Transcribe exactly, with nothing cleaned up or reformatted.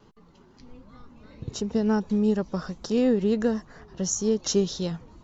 чемпионат мира по хоккею рига россия чехия